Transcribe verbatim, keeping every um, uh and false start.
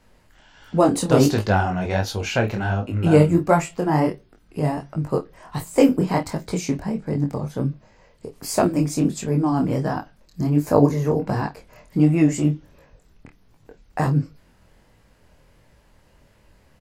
once a Dusted week. Dusted down, I guess, or shaken out. And, um... Yeah, you brushed them out, yeah, and put... I think we had to have tissue paper in the bottom. It, something seems to remind me of that. And then you fold it all back, and you usually... Um,